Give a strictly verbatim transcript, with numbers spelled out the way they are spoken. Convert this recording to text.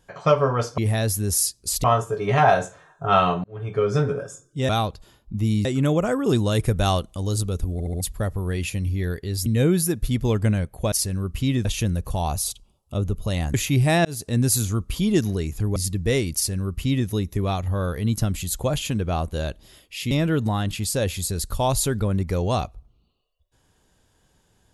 clever response. He has this response that he has um, when he goes into this. Yeah. About the, you know, what I really like about Elizabeth Warren's preparation here is he knows that people are going to question and repeatedly question the cost of the plan. She has, and this is repeatedly throughout these debates and repeatedly throughout her, anytime she's questioned about that, she standard line she says, she says, costs are going to go up.